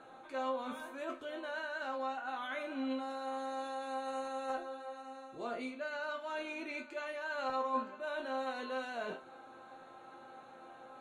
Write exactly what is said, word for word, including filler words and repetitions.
وفقنا وأعنا وإلى غيرك يا ربنا لا